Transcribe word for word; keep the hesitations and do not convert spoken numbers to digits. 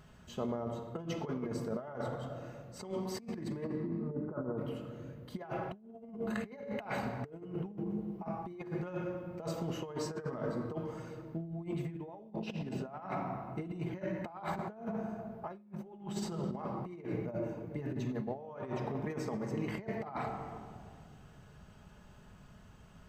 chamados anticolinesteráseos, são simplesmente medicamentos que atuam retardando a perda das funções cerebrais. Então, o indivíduo, ao utilizar, ele retarda a involução, a perda, perda de memória, de compreensão, mas ele retarda.